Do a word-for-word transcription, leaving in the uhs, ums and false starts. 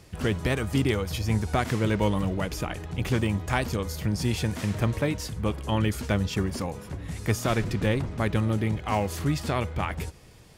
Create better videos using the pack available on our website, including titles, transition and templates built only for DaVinci Resolve. Get started today by downloading our free starter pack.